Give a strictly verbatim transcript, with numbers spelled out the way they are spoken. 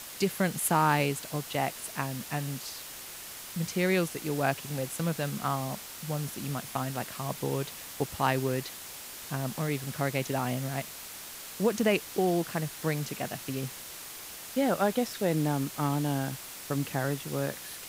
different sized objects and, and materials that you're working with. Some of them are ones that you might find like cardboard or plywood, um, or even corrugated iron, right? What do they all kind of bring together for you? Yeah, I guess when um, Anna from Carriage Works